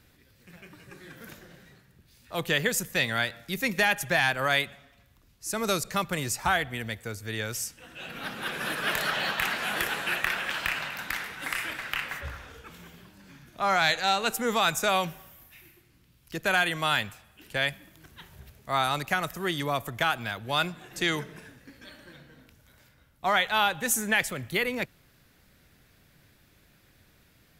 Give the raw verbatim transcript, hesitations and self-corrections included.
Okay, here's the thing, all right? You think that's bad, all right? Some of those companies hired me to make those videos. All right, uh, let's move on. So, get that out of your mind, okay? All right, on the count of three, you have forgotten that. One, two. All right, uh, this is the next one. Getting a